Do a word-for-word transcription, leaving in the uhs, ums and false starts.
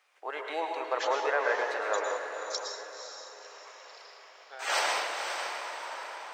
पूरी टीम थी ऊपर बोल भी रहा मैं चल रहा हूँ।